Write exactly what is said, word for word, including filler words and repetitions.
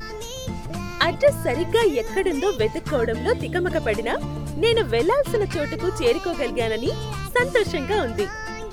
Address సరిగ్గా ఎక్కడుందో వెతుక్కోవడంలో తికమక పడినా నేను వెళ్లాల్సిన చోటుకు చేరుకోగలిగానని సంతోషంగా ఉంది.